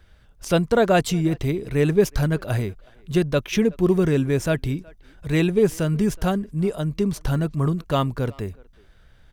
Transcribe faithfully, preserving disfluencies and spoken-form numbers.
संत्रागाछी येथे रेल्वे स्थानक आहे, जे दक्षिण पूर्व रेल्वेसाठी रेल्वे संधिस्थान नि अंतिम स्थानक म्हणून काम करते.